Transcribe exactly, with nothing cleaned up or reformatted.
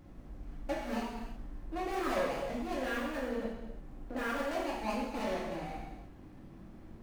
ไม่ได้ไอ้ที่น้ำมันน้ำมันไม่สะท้อนแสง